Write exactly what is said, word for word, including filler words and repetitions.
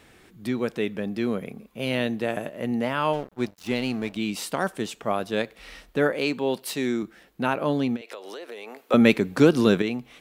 do what they'd been doing. And uh, and now with Jenny McGee's Starfish Project, they're able to not only make a living, but make a good living